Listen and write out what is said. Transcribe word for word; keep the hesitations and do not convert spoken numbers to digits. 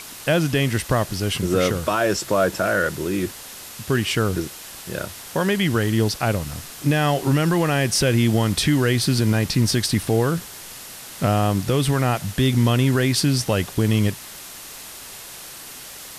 That's a dangerous proposition for sure. Bias ply tire, I believe. I'm pretty sure. Yeah. Or maybe radials. I don't know. Now, remember when I had said he won two races in nineteen sixty-four? Um, those were not big money races like winning at